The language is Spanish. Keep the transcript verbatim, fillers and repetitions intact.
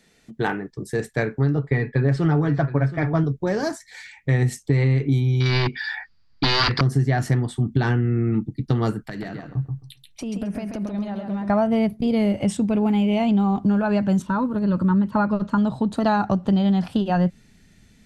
plan. Entonces te recomiendo que te des una vuelta por acá cuando puedas, este, y, y entonces ya hacemos un plan un poquito más detallado, ¿no? Sí, perfecto, porque mira, lo que me acabas de decir es súper buena idea y no, no lo había pensado, porque lo que más me estaba costando justo era obtener energía de